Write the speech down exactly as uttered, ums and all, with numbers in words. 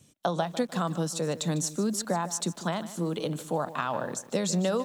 Electric composter that turns food scraps to plant food in four hours. There's no